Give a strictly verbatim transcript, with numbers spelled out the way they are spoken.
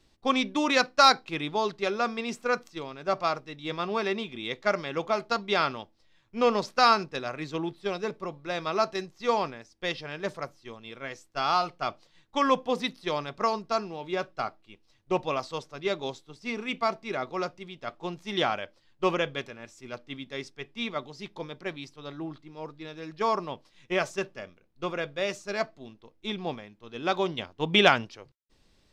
con i duri attacchi rivolti all'amministrazione da parte di Emanuele Nigri e Carmelo Caltabiano, nonostante la risoluzione del problema la tensione, specie nelle frazioni, resta alta, con l'opposizione pronta a nuovi attacchi. Dopo la sosta di agosto si ripartirà con l'attività consiliare. Dovrebbe tenersi l'attività ispettiva così come previsto dall'ultimo ordine del giorno e a settembre dovrebbe essere appunto il momento dell'agognato bilancio.